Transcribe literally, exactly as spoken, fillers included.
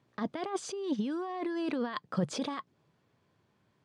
新しい ユーアールエル はこちら。